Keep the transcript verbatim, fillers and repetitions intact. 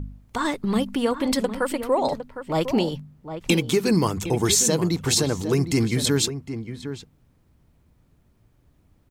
but might be open to the perfect role, like me. In a given month, over seventy percent of LinkedIn users